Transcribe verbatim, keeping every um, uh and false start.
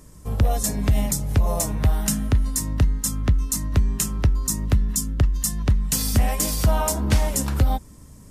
Wasn't meant for mine. Now you're gone, now you're gone.